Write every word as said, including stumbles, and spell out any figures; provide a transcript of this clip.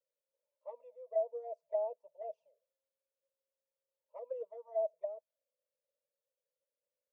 How many of you have ever asked God to bless you? How many have ever asked God?